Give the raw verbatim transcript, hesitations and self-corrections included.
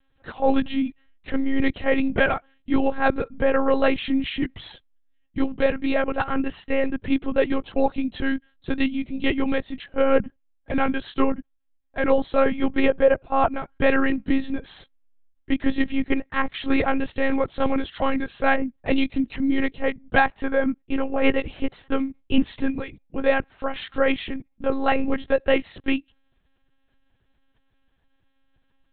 psychology, communicating better, you'll have better relationships. You'll better be able to understand the people that you're talking to so that you can get your message heard and understood. And also, you'll be a better partner, better in business. Because if you can actually understand what someone is trying to say, and you can communicate back to them in a way that hits them instantly, without frustration, the language that they speak,